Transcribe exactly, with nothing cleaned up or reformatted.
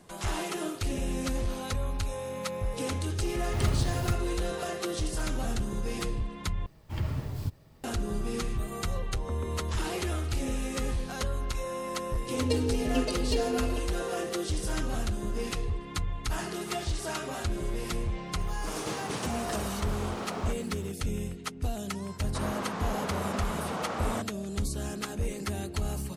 I don't care, I don't care. Que tu tira que chava we no pa tu chisangwa nube. Nube. I don't care, I don't care. Que tu tira que chava we no pa tu chisangwa nube. Ando fe chisangwa nube. Endele fe pano pachali baba mafi. Ando no sana benga kwafa.